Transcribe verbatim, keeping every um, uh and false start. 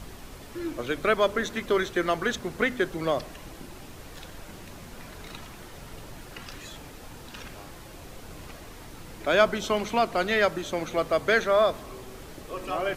Als ik treba prišli, ktorí ste na blízku, príďte tu na. A ja by som šla, ta nie ja by som šla, ta beža. Ale